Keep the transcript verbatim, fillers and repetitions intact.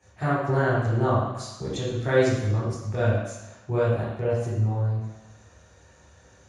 How glad the larks, which are the praise of amongst the birds, were that blessed morning!